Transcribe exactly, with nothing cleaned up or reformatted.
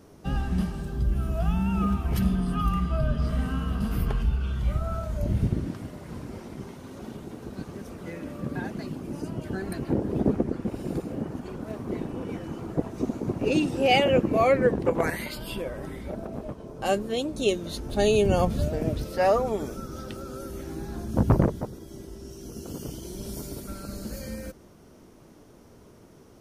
He had a water blaster. I think he was cleaning off some stones.